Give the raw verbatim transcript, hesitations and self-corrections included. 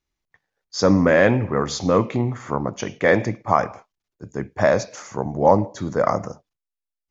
Some men were smoking from a gigantic pipe that they passed from one to the other.